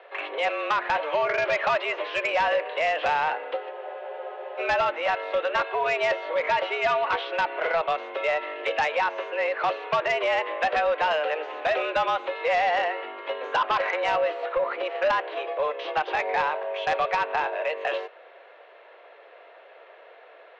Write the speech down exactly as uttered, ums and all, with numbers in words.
Nie macha dwór, wychodzi z drzwi alkierza. Melodia cudna płynie, słychać ją aż na probostwie. Witaj jasny gospodynie we feudalnym swym domostwie. Zapachniały z kuchni flaki, uczta czeka, przebogata rycerz.